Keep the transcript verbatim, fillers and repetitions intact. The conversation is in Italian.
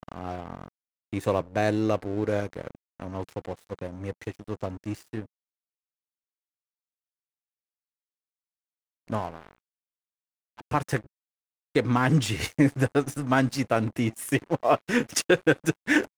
uh, Isola Bella pure, che è un altro posto che mi è piaciuto tantissimo. No, no. A parte che mangi, mangi tantissimo. Cioè,